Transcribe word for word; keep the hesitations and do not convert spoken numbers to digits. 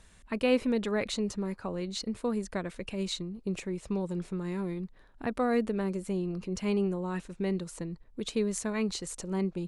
I gave him a direction to my college, and for his gratification, in truth more than for my own, I borrowed the magazine containing the Life of Mendelssohn, which he was so anxious to lend me.